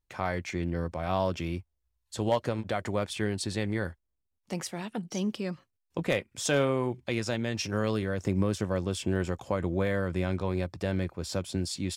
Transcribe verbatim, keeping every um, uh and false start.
psychiatry and neurobiology. So welcome, Doctor Webster and Suzanne Muir. Thanks for having us. Thank you. Okay, so as I mentioned earlier, I think most of our listeners are quite aware of the ongoing epidemic with substance use